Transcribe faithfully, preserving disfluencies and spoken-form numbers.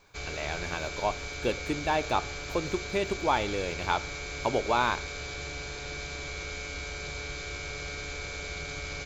แล้วนะฮะแล้วก็เกิดขึ้นได้กับคนทุกเพศทุกวัยเลยนะครับเขาบอกว่า